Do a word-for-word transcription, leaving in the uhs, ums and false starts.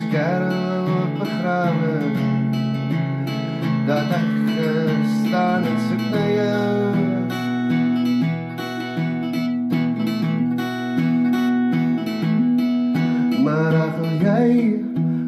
Kerel ook begrawe, dat ek gestaan en soek na jou. Maar ag wil jy